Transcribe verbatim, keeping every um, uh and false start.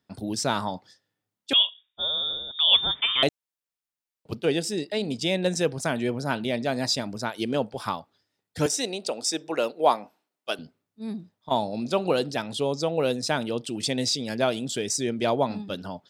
菩萨哈，就不对，就是哎，你今天认识的菩萨，你觉得菩萨很厉害，你叫人家信仰菩萨也没有不好，可是你总是不能忘本。嗯，哦，我们中国人讲说，中国人像有祖先的信仰叫饮水思源，不要忘本、嗯、哦。